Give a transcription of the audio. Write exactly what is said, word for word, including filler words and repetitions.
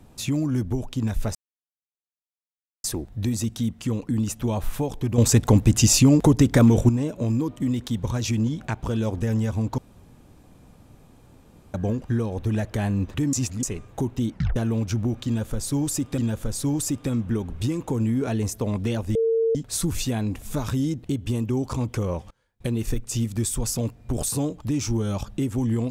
Le Burkina Faso. Deux équipes qui ont une histoire forte dans cette compétition. Côté camerounais, on note une équipe rajeunie après leur dernière rencontre lors de la CAN deux mille dix-sept. Côté talent du Burkina Faso, c'est un, c'est un bloc bien connu à l'instant d'Hervé, Soufiane, Farid et bien d'autres encore. Un effectif de soixante pour cent des joueurs évoluant